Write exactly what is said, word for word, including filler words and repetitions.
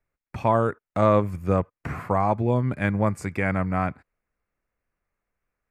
part of the problem. And once again, I'm not